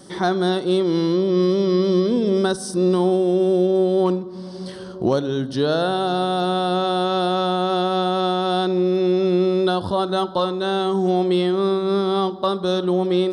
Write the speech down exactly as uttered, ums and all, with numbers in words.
حمإ مسنون والجان خلقناه من قبل من